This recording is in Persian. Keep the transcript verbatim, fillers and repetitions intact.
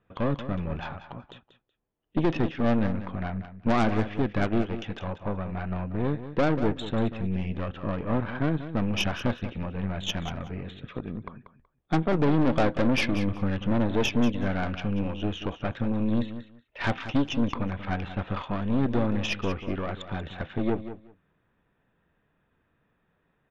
ملحقات و ملحقات. دیگه تکرار نمی کنم. معرفی دقیق کتاب ها و منابع در وبسایت میل دات آی آر هست و مشخصه که ما داریم از چه منابعی استفاده می کنیم. اول با این مقدمه شروع میکنه که من ازش میگذرم چون موضوع صحبتمون نیست. تفکیک میکنه فلسفه خوانی دانشگاهی رو از فلسفه